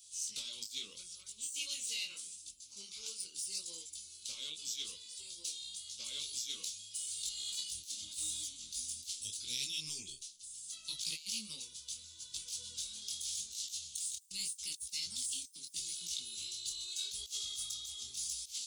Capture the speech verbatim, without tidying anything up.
Dial zero. Stile zero. Compose zero. Dial zero. Zero. Dial zero. Okreni nulu. Okreni nulu. Svetska scena i susjedne kulture.